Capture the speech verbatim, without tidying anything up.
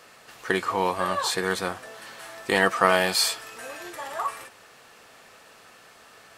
Pretty cool, huh? See, there's a the Enterprise.